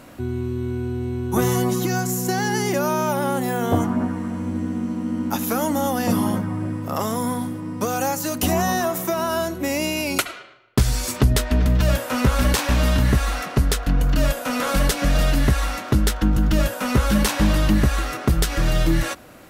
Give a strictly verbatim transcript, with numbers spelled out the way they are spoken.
When you say you're on your own, I found my way home, oh, but I still can't find me.